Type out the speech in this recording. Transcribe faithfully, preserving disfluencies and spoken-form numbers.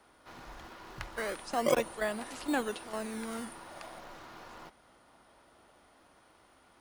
Rip, sounds like Bren. I can never tell anymore.